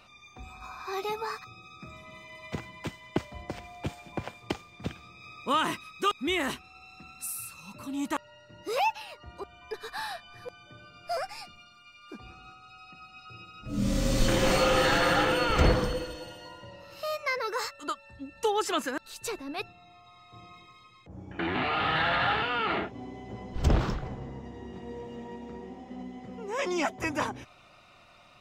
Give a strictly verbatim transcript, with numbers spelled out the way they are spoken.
あれは。おい、ど、ミュウ、そこにいた。え？変なのが。ど、どうします？来ちゃダメ。何やってんだ。